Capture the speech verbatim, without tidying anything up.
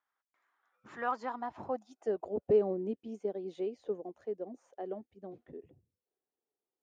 Fleurs hermaphrodites groupées en épis érigés, souvent très denses, à longs pédoncules.